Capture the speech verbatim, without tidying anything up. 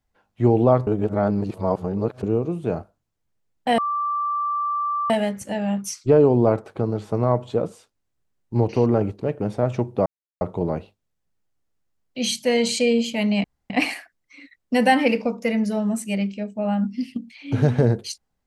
Yollar bölgelenmiş mağaralar kırıyoruz ya. Evet, evet. Ya yollar tıkanırsa ne yapacağız? Motorla gitmek mesela çok daha kolay. İşte şey hani neden helikopterimiz olması gerekiyor falan.